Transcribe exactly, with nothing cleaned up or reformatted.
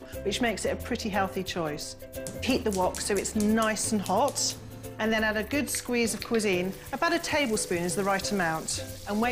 which makes it a pretty healthy choice. Heat the wok so it's nice and hot, and then add a good squeeze of cuisine. About a tablespoon is the right amount, and wait